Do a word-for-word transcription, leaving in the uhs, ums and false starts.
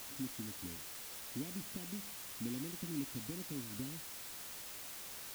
תשומת לב. קריאה בסטאבי מלמד אותנו לקבל את העובדה